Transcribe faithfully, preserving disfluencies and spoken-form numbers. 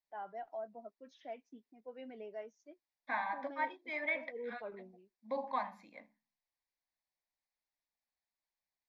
किताब है और बहुत कुछ शायद सीखने को भी मिलेगा इससे। हाँ, तो मैं तुम्हारी इसको फेवरेट जरूर पढ़ूंगी। बुक कौन सी है?